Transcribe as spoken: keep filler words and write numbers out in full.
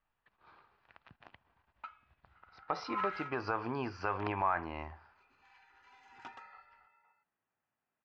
Спасибо тебе за вниз за внимание.